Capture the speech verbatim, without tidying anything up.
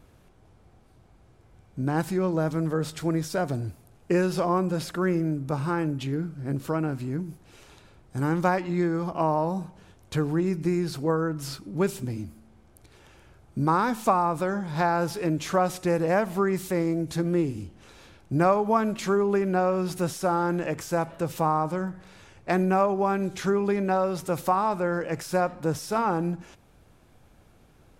Matthew eleven, verse twenty-seven is on the screen behind you, in front of you. And I invite you all to read these words with me. My Father has entrusted everything to me. No one truly knows the Son except the Father, and no one truly knows the Father except the Son,